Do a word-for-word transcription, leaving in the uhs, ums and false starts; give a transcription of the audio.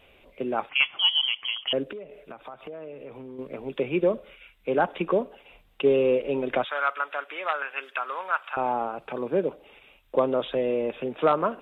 en la del pie. La fascia es un, es un tejido elástico que en el caso de la planta del pie va desde el talón hasta, hasta los dedos. Cuando se, se inflama,